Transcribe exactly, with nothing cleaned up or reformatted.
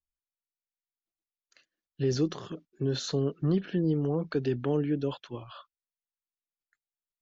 Les autres ne sont ni plus ni moins que des banlieues dortoirs.